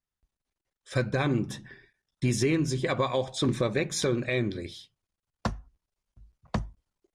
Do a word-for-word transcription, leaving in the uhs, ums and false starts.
Verdammt, die sehen sich aber auch zum Verwechseln ähnlich.